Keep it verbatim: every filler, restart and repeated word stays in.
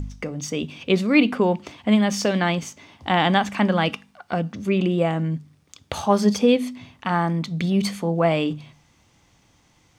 go and see. It's really cool. I think that's so nice. Uh, and that's kind of like a really um, positive and beautiful way